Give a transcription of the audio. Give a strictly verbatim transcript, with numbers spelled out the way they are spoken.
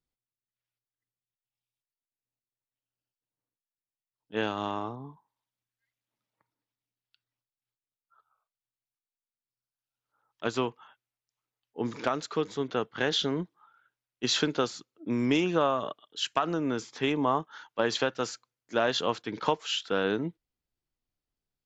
Ja. Also, um ganz kurz zu unterbrechen, ich finde das 'n mega spannendes Thema, weil ich werde das gleich auf den Kopf stellen.